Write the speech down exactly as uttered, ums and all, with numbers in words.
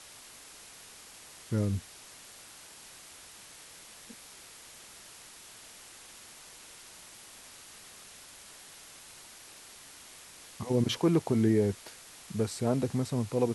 فعلا. هو مش كل الكليات، بس عندك مثلا طلبة